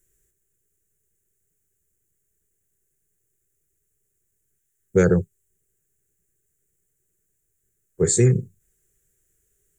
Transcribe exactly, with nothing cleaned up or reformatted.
Claro, pues sí.